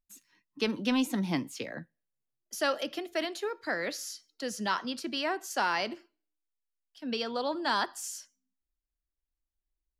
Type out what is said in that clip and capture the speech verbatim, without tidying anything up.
Give, give me some hints here. So it can fit into a purse, does not need to be outside, can be a little nuts.